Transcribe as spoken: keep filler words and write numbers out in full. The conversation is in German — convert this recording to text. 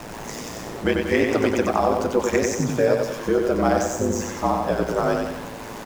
Wenn Peter mit dem Auto durch Hessen fährt, hört er meistens H R drei.